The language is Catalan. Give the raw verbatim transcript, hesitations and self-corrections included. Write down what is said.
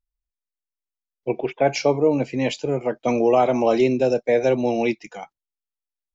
Al costat s'obre una finestra rectangular amb la llinda de pedra monolítica.